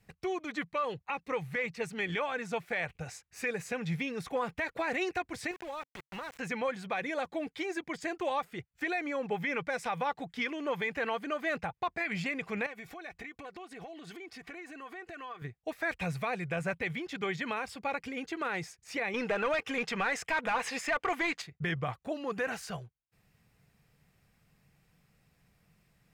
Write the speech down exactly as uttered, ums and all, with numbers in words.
Tudo de pão! Aproveite as melhores ofertas. Seleção de vinhos com até quarenta por cento off. Massas e molhos Barilla com quinze por cento off. Filé mignon bovino peça a vácuo quilo noventa e nove reais e noventa centavos. Papel higiênico Neve folha tripla doze rolos vinte e três reais e noventa e nove centavos. Ofertas válidas até vinte e dois de março para Cliente Mais. Se ainda não é Cliente Mais, cadastre-se e aproveite. Beba com moderação.